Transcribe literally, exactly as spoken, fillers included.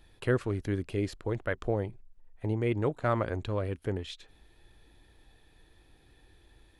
carefully through the case point by point, and he made no comment until I had finished.